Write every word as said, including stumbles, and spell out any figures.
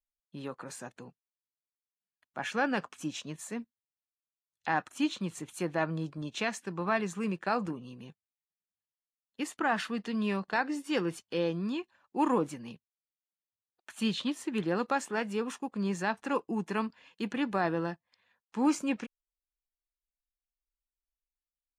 ее красоту. Пошла она к птичнице, а птичницы в те давние дни часто бывали злыми колдуньями. И спрашивает у нее, как сделать Энни уродиной. Птичница велела послать девушку к ней завтра утром и прибавила: пусть не